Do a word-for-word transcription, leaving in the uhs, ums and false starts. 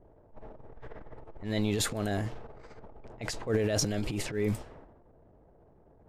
and then you just want to export it as an M P three.